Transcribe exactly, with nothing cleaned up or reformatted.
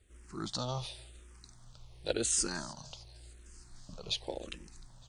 First off, that is sound. That is quality.